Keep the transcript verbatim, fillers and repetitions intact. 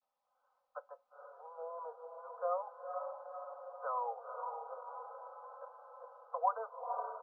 But the team name is Zuko, so it's, it's sort of